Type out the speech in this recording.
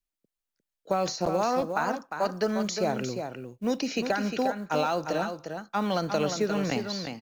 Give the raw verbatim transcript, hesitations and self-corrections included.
Qualsevol part pot denunciar-lo, notificant-ho a l'altre amb l'antelació d'un mes.